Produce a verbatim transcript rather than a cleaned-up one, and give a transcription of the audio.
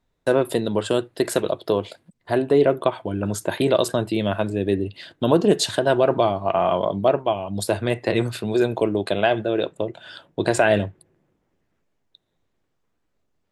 سبب في ان برشلونه تكسب الابطال. هل ده يرجح ولا مستحيل اصلا تيجي مع حد زي بدري؟ ما مودريتش خدها باربع باربع مساهمات تقريبا في الموسم كله، وكان لاعب دوري ابطال وكاس عالم.